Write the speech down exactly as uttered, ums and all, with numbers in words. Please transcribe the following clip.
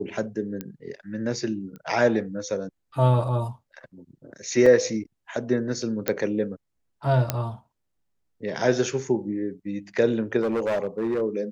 ولحد من من الناس العالم مثلا، اه اه سياسي، حد من الناس المتكلمة. اه اه يعني عايز أشوفه بي- بيتكلم كده لغة عربية، ولأن